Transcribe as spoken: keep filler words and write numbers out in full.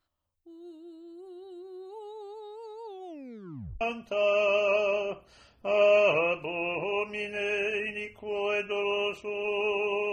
Anta abominei niquo e doloso